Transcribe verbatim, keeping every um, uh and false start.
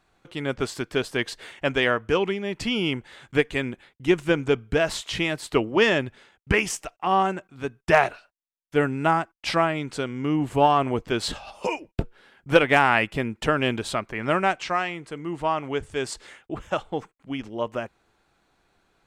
looking at the statistics, and they are building a team that can give them the best chance to win based on the data. They're not trying to move on with this hope that a guy can turn into something. They're not trying to move on with this, well, we love that